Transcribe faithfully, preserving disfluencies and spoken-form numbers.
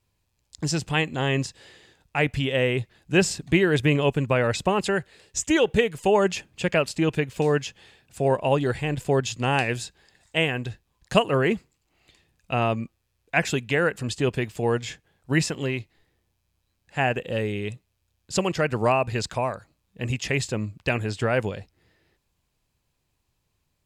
This is Pint Nine's I P A. This beer is being opened by our sponsor, Steel Pig Forge. Check out Steel Pig Forge for all your hand-forged knives and cutlery. Um, actually, Garrett from Steel Pig Forge recently had a... Someone tried to rob his car, and he chased him down his driveway.